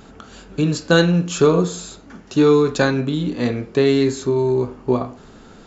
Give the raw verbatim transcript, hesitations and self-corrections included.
Winston Choos Thio Chan Bee and Tay Seow Huah